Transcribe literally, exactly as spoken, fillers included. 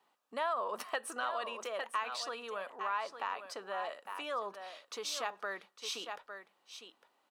No, that's not no, what he did. Actually, he, he went right Actually, back, went to, the right back to the field to, to shepherd sheep. shepherd sheep.